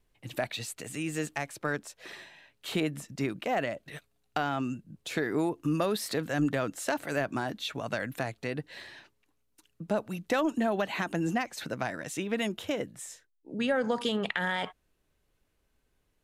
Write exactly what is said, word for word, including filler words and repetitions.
infectious diseases experts. Kids do get it. Um, true, most of them don't suffer that much while they're infected, but we don't know what happens next with the virus, even in kids. We are looking at